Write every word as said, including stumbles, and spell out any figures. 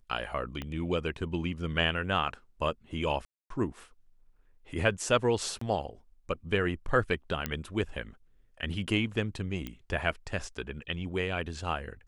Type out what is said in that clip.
I hardly knew whether to believe the man or not, but he offered proof. He had several small, but very perfect diamonds with him, and he gave them to me to have tested in any way I desired.